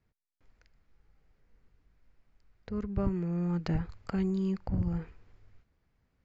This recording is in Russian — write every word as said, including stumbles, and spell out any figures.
турбомода каникулы